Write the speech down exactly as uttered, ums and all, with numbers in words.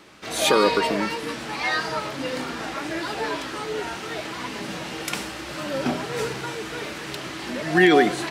syrup or something. Really